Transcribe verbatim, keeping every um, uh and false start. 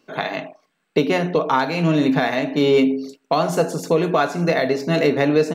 रखा है, ठीक है। तो आगे इन्होंने लिखा है कि on successfully passing the additional evaluation